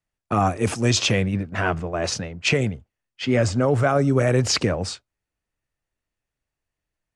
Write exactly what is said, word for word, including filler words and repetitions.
uh, if Liz Cheney didn't have the last name Cheney. She has no value-added skills.